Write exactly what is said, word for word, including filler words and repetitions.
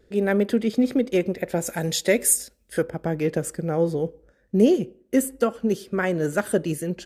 Damit du dich nicht mit irgendetwas ansteckst. Für Papa gilt das genauso. Nee, ist doch nicht meine Sache, die sind